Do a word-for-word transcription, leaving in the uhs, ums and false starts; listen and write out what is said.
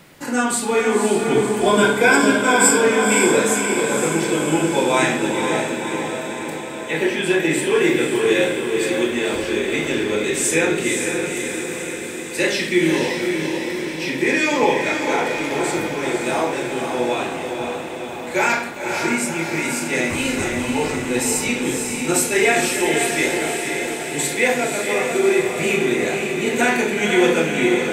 нам свою руку, Он окажет нам свою милость, потому что мы уповаем на Него. Я хочу из этой истории, которую вы сегодня уже видели в этой сценке, взять четыре урока. Четыре урока, как Иосиф проявлял это упование. Как в жизни христианина мы можем достигнуть настоящего успеха. Успеха, о котором говорит Библия. Не так, как люди в этом мире.